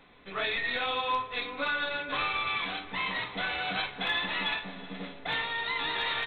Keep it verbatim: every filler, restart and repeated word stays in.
Radio England.